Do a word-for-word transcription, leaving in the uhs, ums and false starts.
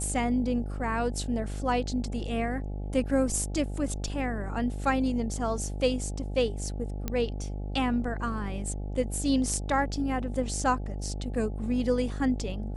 descend in crowds from their flight into the air, they grow stiff with terror on finding themselves face to face with great, amber eyes that seem starting out of their sockets to go greedily hunting